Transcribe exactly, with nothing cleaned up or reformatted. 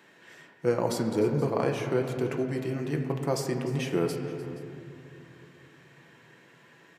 Äh, aus demselben Bereich hört der Tobi den und den Podcast, den du nicht hörst.